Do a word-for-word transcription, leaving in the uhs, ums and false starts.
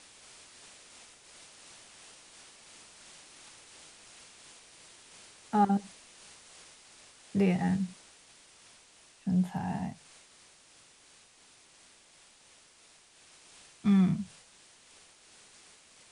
啊，脸、身材，嗯